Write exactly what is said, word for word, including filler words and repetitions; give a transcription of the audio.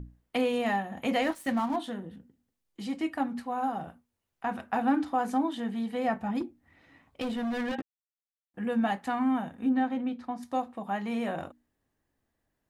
Et, euh, et d'ailleurs, c'est marrant, je, je- j'étais comme toi, euh, à, à vingt-trois ans, je vivais à Paris et je me levais le matin, euh, une heure et demie de transport pour aller euh,